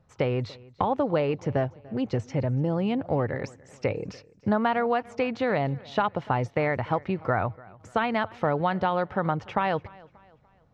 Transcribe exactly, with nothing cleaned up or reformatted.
stage, all the way to the "we just hit a million orders" stage. No matter what stage you're in, Shopify's there to help you grow. Sign up for a one dollar per month trial